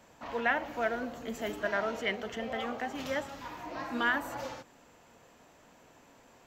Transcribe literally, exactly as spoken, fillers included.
Fueron, se instalaron ciento ochenta y una casillas más